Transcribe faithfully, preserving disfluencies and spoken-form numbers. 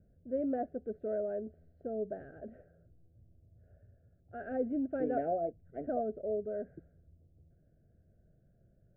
they mess up the storyline so bad. I, I didn't find See, out until I, I was older.